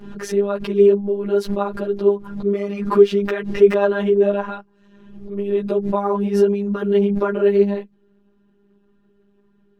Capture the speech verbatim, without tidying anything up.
सेवा के लिए बोनस पाकर तो मेरी खुशी का ठिकाना ही न रहा। मेरे तो पांव ही जमीन पर नहीं पड़ रहे हैं।